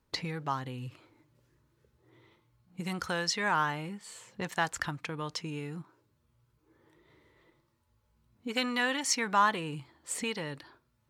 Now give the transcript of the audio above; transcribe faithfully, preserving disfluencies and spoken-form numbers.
to your body. You can close your eyes if that's comfortable to you. You can notice your body seated